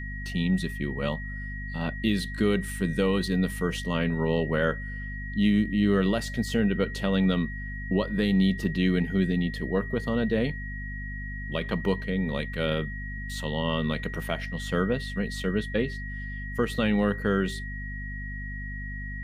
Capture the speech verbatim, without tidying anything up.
teams, if you will, uh, is good for those in the first line role where you you are less concerned about telling them what they need to do and who they need to work with on a day, like a booking, like a salon, like a professional service, right? Service-based. First line workers